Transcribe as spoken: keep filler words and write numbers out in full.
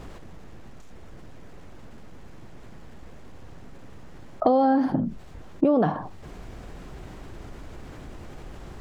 呃，用的。